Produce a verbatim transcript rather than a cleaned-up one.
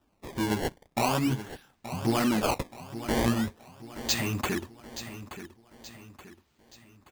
unblemished, untainted.